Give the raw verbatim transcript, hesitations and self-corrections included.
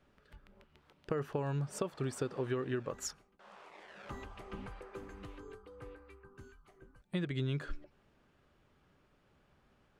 Perform soft reset of your earbuds. In the beginning,